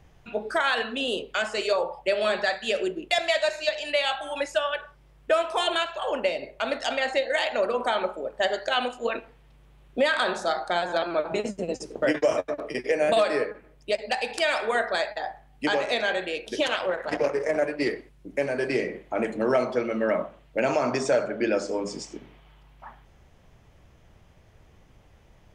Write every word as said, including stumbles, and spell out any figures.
People call me and say, yo, they want a date with me. Then me I go see you in there and pull me son. Don't call my phone then. I mean, I mean I say right now, don't call my phone. If you call my phone, me I answer because I'm a business person. Yeah, but at the end of the day. Yeah, that, it cannot work like that. Yeah, at the end of the day, it cannot work like that. But at the end of the day, at the end of the day, and if I'm wrong, tell me I'm wrong. When a man decides to build a sound system,